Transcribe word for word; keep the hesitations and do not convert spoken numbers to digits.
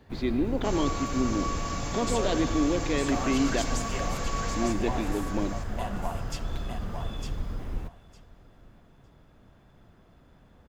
C'est nous qui avons menti pour nous. Quand on regarde pour voir que les pays d'Afrique augmentent.